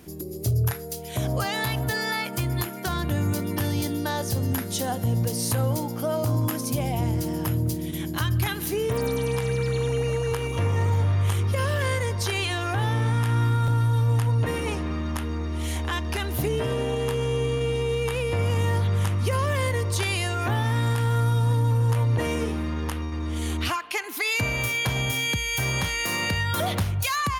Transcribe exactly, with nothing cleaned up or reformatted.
We're like the lightning and thunder, a million miles from each other, but so close, yeah. I can feel your energy around me. I can feel your energy around me. I can feel your